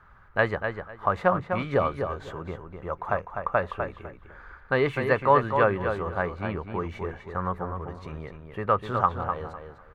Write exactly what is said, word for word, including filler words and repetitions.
来讲来讲，好像比较这个熟练，比较快快速一点。那也许在高职教育的时候，他已经有过一些相当丰富的经验，所以到职场上来